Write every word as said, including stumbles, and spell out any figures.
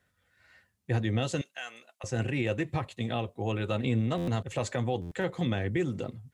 Vi hade ju med oss en, en, alltså en redig packning alkohol redan innan den här flaskan vodka kom med i bilden.